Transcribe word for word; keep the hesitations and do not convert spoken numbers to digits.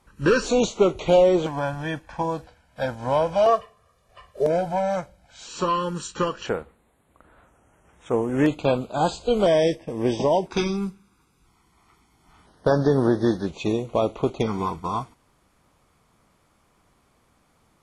This is the case when we put a rover over some structure. So we can estimate resulting bending rigidity by putting rover